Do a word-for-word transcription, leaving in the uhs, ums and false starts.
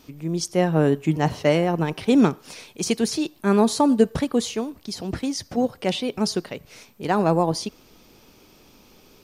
du mystère d'une affaire, d'un crime. Et c'est aussi un ensemble de précautions qui sont prises pour cacher un secret. Et là, on va voir aussi